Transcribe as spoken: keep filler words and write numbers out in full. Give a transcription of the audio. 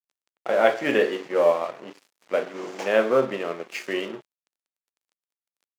I, I feel that if you are if like you've never been on a train